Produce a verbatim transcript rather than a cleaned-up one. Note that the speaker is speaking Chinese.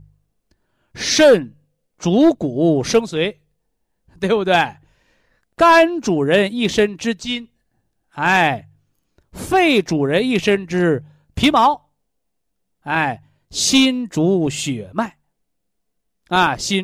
肾主骨生髓，对不对？肝主人一身之筋，哎，肺主人一身之皮毛，哎，心主血脉，啊，心